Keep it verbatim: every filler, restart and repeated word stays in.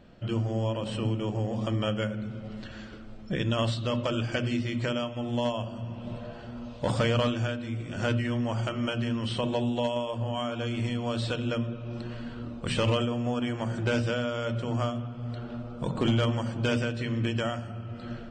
عبده ورسوله أما بعد، فإن أصدق الحديث كلام الله، وخير الهدي هدي محمد صلى الله عليه وسلم، وشر الأمور محدثاتها، وكل محدثة بدعة،